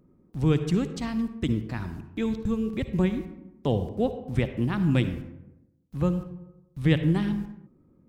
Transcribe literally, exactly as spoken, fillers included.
vừa chứa chan tình cảm yêu thương biết mấy Tổ quốc Việt Nam mình. Vâng, Việt Nam,